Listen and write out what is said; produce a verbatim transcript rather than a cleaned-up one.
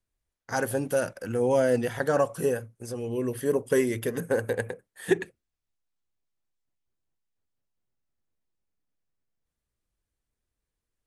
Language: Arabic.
عارف انت اللي هو يعني حاجة راقية زي ما بيقولوا، في رقي كده.